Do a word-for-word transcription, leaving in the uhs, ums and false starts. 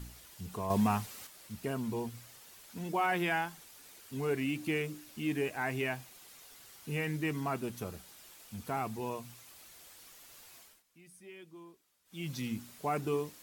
nke ọma. Nke mbụ, ngwaahịa nwere ike ire ahịa ihe ndị mmadụ chọrọ. Nke abụọ, isi ego iji kwado